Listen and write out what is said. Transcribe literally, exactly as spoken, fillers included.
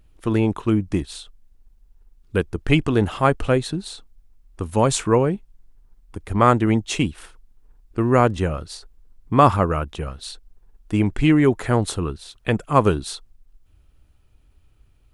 fully include this: let the people in high places, the Viceroy, the Commander-in-Chief, the Rajas, Maharajas, the Imperial Councillors, and others